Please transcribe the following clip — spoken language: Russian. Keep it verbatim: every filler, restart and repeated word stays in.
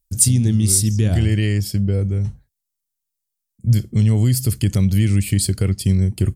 картинами себя. Галерея себя, да. У него выставки, там, движущиеся картины Кир...